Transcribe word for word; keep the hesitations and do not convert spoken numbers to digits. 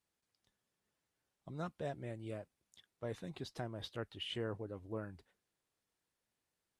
I'm not Batman yet, but I think it's time I start to share what I've learned.